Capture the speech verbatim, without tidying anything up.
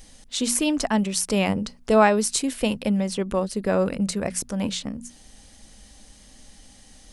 She seemed to understand, though I was too faint and miserable to go into explanations.